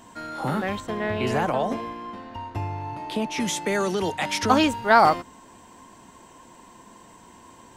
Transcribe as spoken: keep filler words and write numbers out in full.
Huh? Mercenary. Is that all? Can't you spare a little extra? Oh, he's broke.